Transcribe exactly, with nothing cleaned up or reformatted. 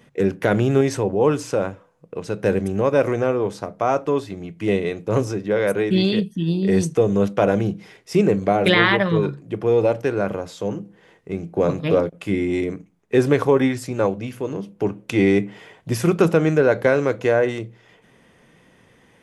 El camino hizo bolsa, o sea, terminó de arruinar los zapatos y mi pie. Entonces yo agarré y dije, Sí, sí, esto no es para mí. Sin embargo, yo puedo, claro. yo puedo darte la razón en Ok. cuanto a que es mejor ir sin audífonos porque disfrutas también de la calma que hay